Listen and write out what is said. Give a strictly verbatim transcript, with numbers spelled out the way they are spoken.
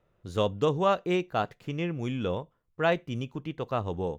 জব্দ হোৱা এই কাঠখিনিৰ মূল্য প্ৰায় তিনি কোটি টকা হ'ব